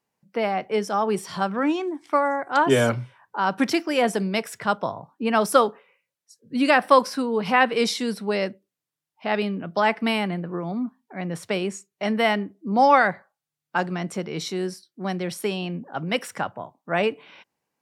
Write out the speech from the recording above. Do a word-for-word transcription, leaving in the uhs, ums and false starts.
that is always hovering for us, yeah. uh, particularly as a mixed couple. You know, so you got folks who have issues with having a Black man in the room or in the space, and then more augmented issues when they're seeing a mixed couple, right?